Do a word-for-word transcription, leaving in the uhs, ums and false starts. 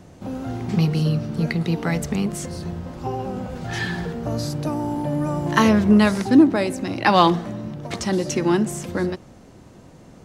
Maybe you could be bridesmaids? I've never been a bridesmaid. Well, pretended to once for a minute.